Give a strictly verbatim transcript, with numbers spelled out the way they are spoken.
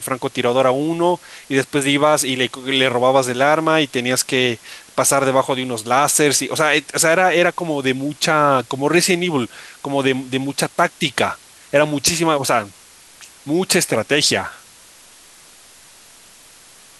francotirador a uno y después ibas y le, le robabas el arma y tenías que pasar debajo de unos láseres. Y, o sea, et, o sea era, era como de mucha, como Resident Evil, como de, de mucha táctica. Era muchísima, o sea, mucha estrategia.